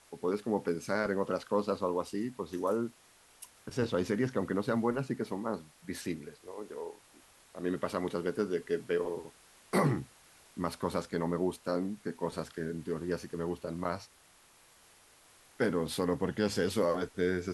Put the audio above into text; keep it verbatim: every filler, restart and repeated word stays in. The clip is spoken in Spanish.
o puedes como pensar en otras cosas o algo así, pues igual es eso. Hay series que aunque no sean buenas sí que son más visibles, ¿no? Yo, a mí me pasa muchas veces de que veo más cosas que no me gustan que cosas que en teoría sí que me gustan más, pero solo porque es eso, a veces